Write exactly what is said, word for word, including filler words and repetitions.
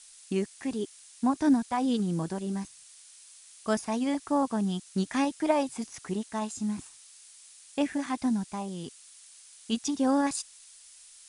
ゆっくり元の体位に戻ります。ご左右交互ににかいくらいずつ繰り返します。F ハトの体位。いち両足。